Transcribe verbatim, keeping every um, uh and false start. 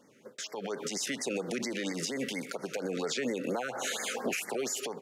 чтобы действительно выделили деньги и капитальные вложения на устройство